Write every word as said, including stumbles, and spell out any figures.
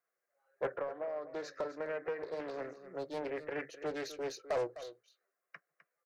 The trauma of this culminated in him making retreats to the Swiss Alps.